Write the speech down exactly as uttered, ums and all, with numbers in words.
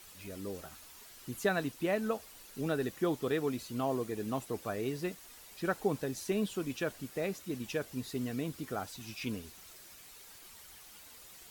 oggi allora. Tiziana Lippiello, una delle più autorevoli sinologhe del nostro paese, ci racconta il senso di certi testi e di certi insegnamenti classici cinesi.